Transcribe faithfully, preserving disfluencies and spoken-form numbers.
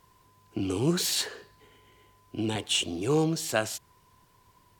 Ну-с, начнем со...